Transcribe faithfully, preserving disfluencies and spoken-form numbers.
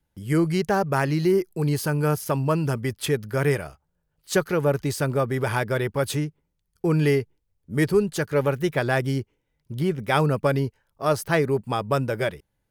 योगिता बालीले उनीसँग सम्बन्धविच्छेद गरेर चक्रवर्तीसँग विवाह गरेपछि उनले मिथुन चक्रवर्तीका लागि गीत गाउन पनि अस्थायी रूपमा बन्द गरे।